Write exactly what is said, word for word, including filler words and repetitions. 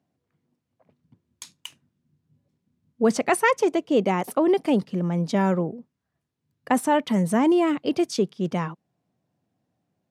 Wace ƙasa ce take da tsaunukan Kilimanjaro? Ƙasar Tanzania ita ce ke da